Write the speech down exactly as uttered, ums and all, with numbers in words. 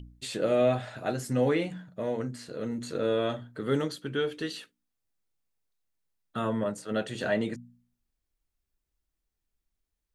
Ich, äh, alles neu äh, und, und äh, gewöhnungsbedürftig. Ähm, also natürlich einiges